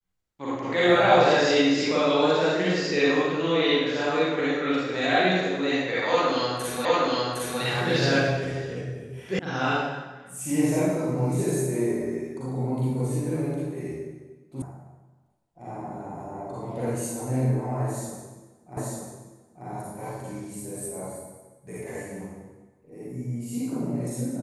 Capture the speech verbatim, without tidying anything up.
¿Por, por qué lo hará? O sea, si, si cuando vos estás triste se te dejó tu novia y empezás a oír, por ejemplo, los temerarios, te pones peor, ¿no? Te pones, te pones a pensar, ajá, Sí, exacto, como dices, eh, co- como que inconscientemente te, a, a- como predisponer, ¿no? A eso, a eso, a estar triste, a estar decaído. Eh, y sí, como mencionas.